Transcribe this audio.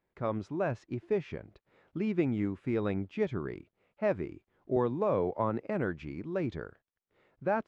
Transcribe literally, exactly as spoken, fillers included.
comes less efficient, leaving you feeling jittery, heavy, or low on energy later. That's